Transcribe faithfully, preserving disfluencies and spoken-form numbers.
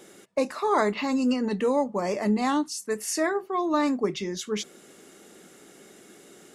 A card hanging in the doorway announced that several languages were